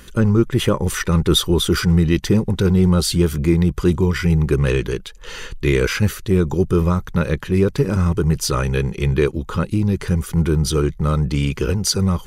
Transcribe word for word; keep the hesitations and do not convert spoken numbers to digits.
ein möglicher Aufstand des russischen Militärunternehmers Jewgeni Prigozhin gemeldet. Der Chef der Gruppe Wagner erklärte, er habe mit seinen in der Ukraine kämpfenden Söldnern die Grenze nach